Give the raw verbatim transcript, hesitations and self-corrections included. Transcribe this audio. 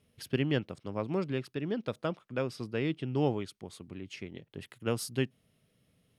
экспериментов. Но, возможно, для экспериментов там, когда вы создаете новые способы лечения. То есть, когда вы создаете